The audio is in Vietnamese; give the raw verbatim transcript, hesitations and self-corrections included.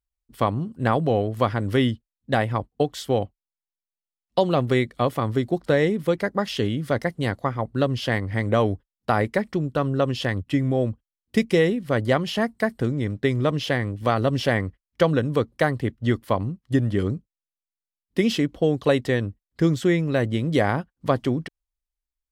phẩm não bộ và hành vi, Đại học Oxford. Ông làm việc ở phạm vi quốc tế với các bác sĩ và các nhà khoa học lâm sàng hàng đầu tại các trung tâm lâm sàng chuyên môn, thiết kế và giám sát các thử nghiệm tiền lâm sàng và lâm sàng trong lĩnh vực can thiệp dược phẩm, dinh dưỡng. Tiến sĩ Paul Clayton thường xuyên là diễn giả và chủ